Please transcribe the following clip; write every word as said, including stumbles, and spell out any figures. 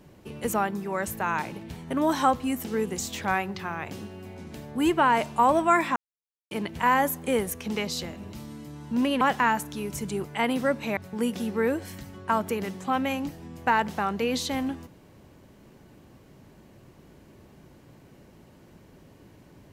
is on your side and will help you through this trying time. We buy all of our houses in as-is condition, meaning not ask you to do any repair, leaky roof, outdated plumbing, bad foundation,